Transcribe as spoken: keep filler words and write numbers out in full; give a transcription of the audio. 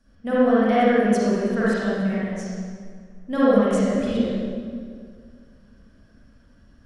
No one ever gets over the first unfairness. No one except Peter.